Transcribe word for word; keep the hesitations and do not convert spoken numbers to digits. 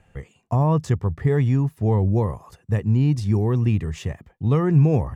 all to prepare you for a world that needs your leadership. Learn more